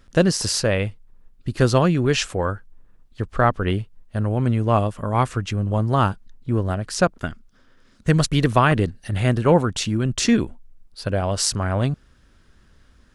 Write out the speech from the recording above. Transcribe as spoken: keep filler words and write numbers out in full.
That is to say, because all you wish for, your property, and a woman you love are offered you in one lot, you will not accept them. They must be divided and handed over to you in two, said Alice, smiling.